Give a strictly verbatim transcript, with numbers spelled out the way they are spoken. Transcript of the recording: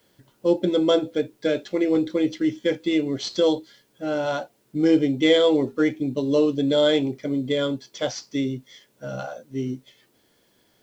Opened the month at uh, twenty-one twenty-three fifty, and we're still uh, moving down. We're breaking below the nine and coming down to test the uh, the